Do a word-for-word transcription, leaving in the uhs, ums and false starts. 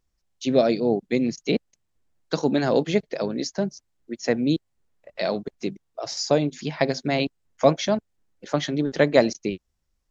جي بي اي او بين ستيت، تاخد منها اوبجكت او انستنس وبتسميه او بتاساين فيه حاجه اسمها ايه فانكشن. الفانكشن دي بترجع الستيت.